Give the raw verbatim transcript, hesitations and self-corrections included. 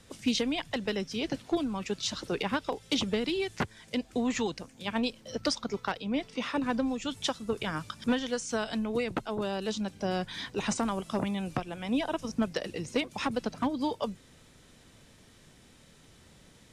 في جميع البلديات تكون موجود شخص ذو إعاقة وإجبارية وجودهم، يعني تسقط القائمات في حال عدم وجود شخص ذو إعاقة. مجلس النواب أو لجنة الحصانة والقوانين البرلمانية رفضت مبدأ الإلزام وحبت تعوضه